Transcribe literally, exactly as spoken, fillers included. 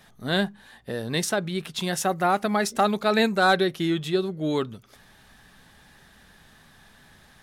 né? É, nem sabia que tinha essa data, mas está no calendário aqui, o Dia do Gordo.